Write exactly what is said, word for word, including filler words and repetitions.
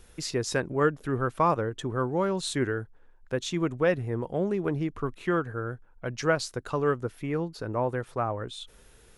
Alicia sent word through her father to her royal suitor that she would wed him only when he procured her a dress the color of the fields and all their flowers.